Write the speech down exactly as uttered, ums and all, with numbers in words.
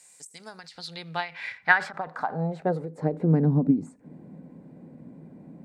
Das nehmen wir manchmal so nebenbei. Ja, ich habe halt gerade nicht mehr so viel Zeit für meine Hobbys.